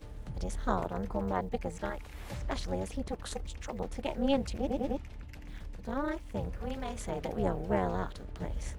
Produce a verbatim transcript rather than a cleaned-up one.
It is hard on Comrade Bickersdyke, especially as he took such trouble to get me into it. But I think we may say that we are well out of place.